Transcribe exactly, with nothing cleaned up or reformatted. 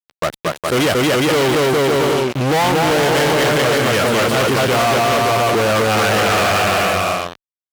Right, right, right. So yeah, so yeah, so, so, so, so long way. Yeah, yeah, yeah, yeah, yeah, yeah, yeah, yeah, yeah, yeah, yeah, yeah, yeah,